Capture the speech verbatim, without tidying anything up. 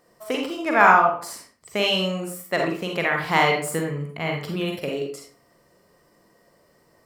thinking about things that we think in our heads and, and communicate,